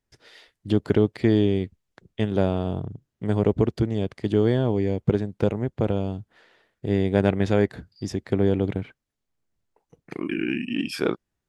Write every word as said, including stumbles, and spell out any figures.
Yo creo que en la mejor oportunidad que yo vea voy a presentarme para eh, ganarme esa beca y sé que lo voy a lograr. Y, y ser